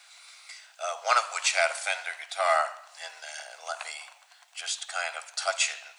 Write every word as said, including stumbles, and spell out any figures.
uh, one of which had a Fender guitar, and uh, let me just kind of touch it and